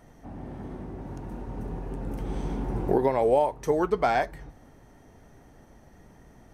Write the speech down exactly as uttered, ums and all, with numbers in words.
We're going to walk toward the back.